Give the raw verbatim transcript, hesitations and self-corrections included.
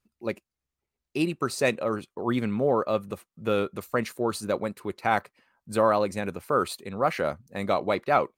like eighty percent or or even more of the the the French forces that went to attack Tsar Alexander the First in Russia and got wiped out.